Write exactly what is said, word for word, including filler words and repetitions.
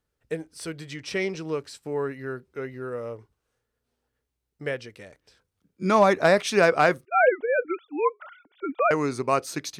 And so did you change looks for your uh, your uh, magic act? No, I, I actually, I, I've, I've had this look since I was about sixteen